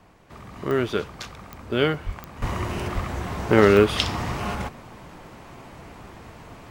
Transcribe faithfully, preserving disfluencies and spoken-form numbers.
Where is it? There? There it is.